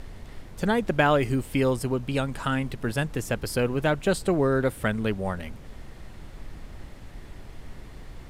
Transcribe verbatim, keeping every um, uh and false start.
Tonight, the Ballyhoo feels it would be unkind to present this episode without just a word of friendly warning.